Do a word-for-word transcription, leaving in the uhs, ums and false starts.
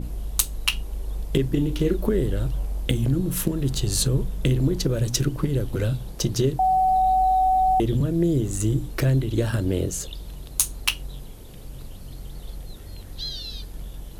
Ebinika erikwera eine omufundikizo erimu ekibara kirikwiragura kigye erimu amaizi kandi eri aha meeza.